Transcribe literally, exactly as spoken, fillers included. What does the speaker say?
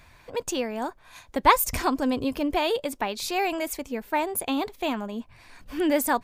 material, the best compliment you can pay is by sharing this with your friends and family. This helps